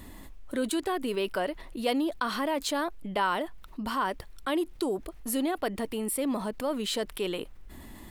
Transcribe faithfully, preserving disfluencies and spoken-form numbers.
ऋजुता दिवेकर यांनी आहाराच्या डाळ, भात आणि तूप जुन्या पद्धतींचे महत्त्व विशद केले.